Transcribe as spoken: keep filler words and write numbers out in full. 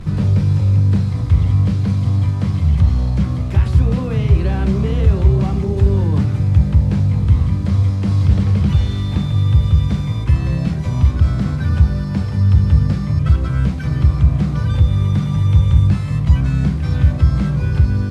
Cachoeira, meu amor,